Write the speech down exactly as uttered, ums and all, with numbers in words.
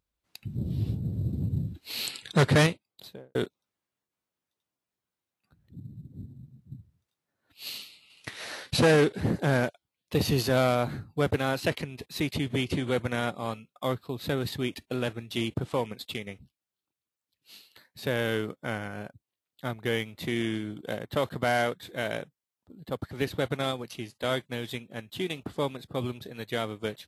Okay, so so uh, this is our webinar, second C two V two webinar on Oracle Server Suite eleven G performance tuning. So uh, I'm going to uh, talk about uh, the topic of this webinar, which is diagnosing and tuning performance problems in the Java Virtual